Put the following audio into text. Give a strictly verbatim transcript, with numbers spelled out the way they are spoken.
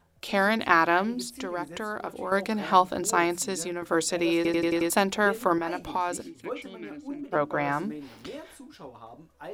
Karen Adams, Director of Oregon Health and Sciences University Center for Menopause and Sexual Medicine Program.